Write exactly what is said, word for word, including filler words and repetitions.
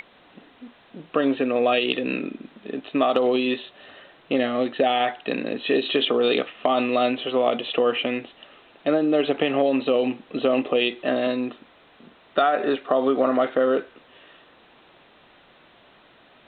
brings in the light, and it's not always, you know, exact, and it's just, it's just a really a fun lens. There's a lot of distortions. And then there's a pinhole and zone, zone plate, and that is probably one of my favorite